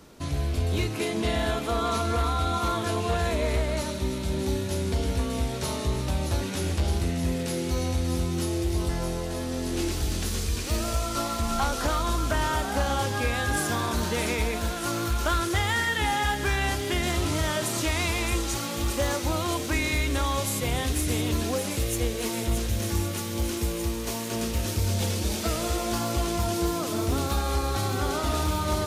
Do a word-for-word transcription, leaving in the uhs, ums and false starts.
You can never run away. I'll come back again someday. Find that everything has changed. There will be no sense in waiting.